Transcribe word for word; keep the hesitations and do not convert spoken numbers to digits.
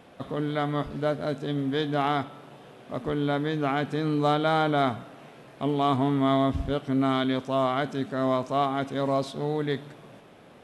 وكل محدثة بدعة وكل بدعة ضلالة. اللهم وفقنا لطاعتك وطاعة رسولك